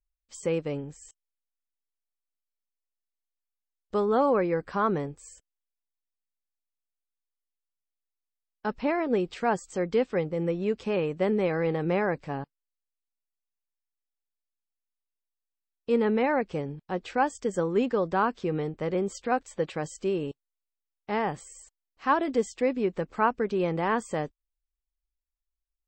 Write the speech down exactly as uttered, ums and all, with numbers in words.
savings. Below are your comments. Apparently trusts are different in the U K than they are in America. In American, a trust is a legal document that instructs the trustees how to distribute the property and assets